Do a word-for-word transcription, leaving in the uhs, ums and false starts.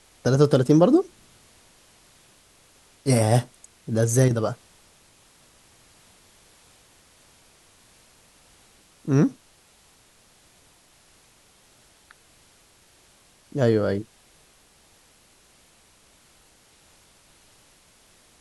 تلاتة وتلاتين برضو. ياه، ده ازاي ده بقى؟ امم. ايوه ايوه.